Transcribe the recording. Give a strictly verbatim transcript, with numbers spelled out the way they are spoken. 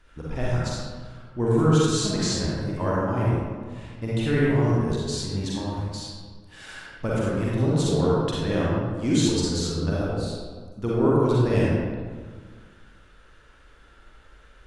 In the past, were versed to some extent in the art of mining and carried on the business in these mines. But from indolence or, to them, uselessness of the metals, the work was abandoned.